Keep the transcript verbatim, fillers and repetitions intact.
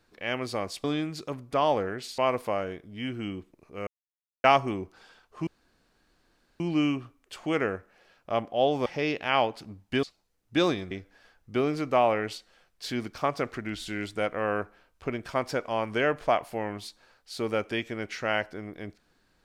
Amazon billions of dollars. Spotify, Yahoo, uh, Yahoo, Hulu, Twitter, um, all of them pay out billions, billion, billions of dollars to the content producers that are putting content on their platforms so that they can attract and, and